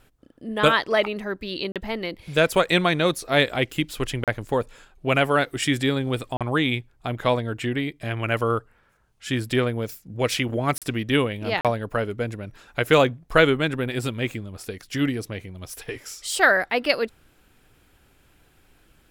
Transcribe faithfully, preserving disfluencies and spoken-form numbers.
not but letting her be independent. That's why in my notes, I, I keep switching back and forth. Whenever I, she's dealing with Henri, I'm calling her Judy. And whenever she's dealing with what she wants to be doing, I'm yeah. calling her Private Benjamin. I feel like Private Benjamin isn't making the mistakes. Judy is making the mistakes. Sure, I get what...